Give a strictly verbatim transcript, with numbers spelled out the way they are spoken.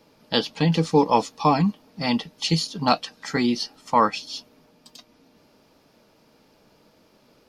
is plentiful of pine and chestnut trees forests.